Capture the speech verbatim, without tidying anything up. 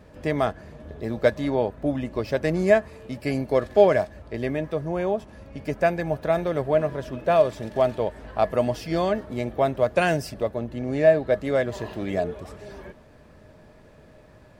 Tema educativo público ya tenía y que incorpora elementos nuevos y que están demostrando los buenos resultados en cuanto a promoción y en cuanto a tránsito, a continuidad educativa de los estudiantes.